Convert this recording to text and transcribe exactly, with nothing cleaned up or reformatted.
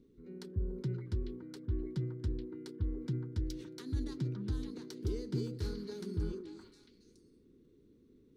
Another banger. Baby, calm down.